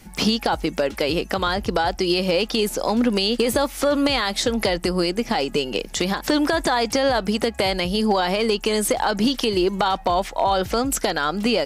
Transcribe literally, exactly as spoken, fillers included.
भी काफी बढ़ गई है। कमाल की बात तो ये है कि इस उम्र में ये सब फिल्म में एक्शन करते हुए दिखाई देंगे। जी हाँ, फिल्म का टाइटल अभी तक तय नहीं हुआ है, लेकिन इसे अभी के लिए बाप ऑफ ऑल फिल्म्स का नाम दिया